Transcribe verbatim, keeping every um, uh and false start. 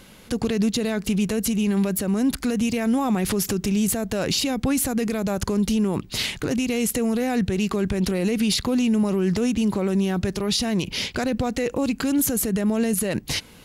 Cu reducerea activității din învățământ, clădirea nu a mai fost utilizată și apoi s-a degradat continuu. Clădirea este un real pericol pentru elevii școlii numărul doi din colonia Petroșani, care poate oricând să se demoleze.